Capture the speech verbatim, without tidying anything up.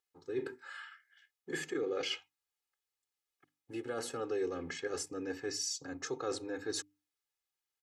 toplayıp üflüyorlar. Vibrasyona dayalan bir şey aslında nefes, yani çok az bir nefes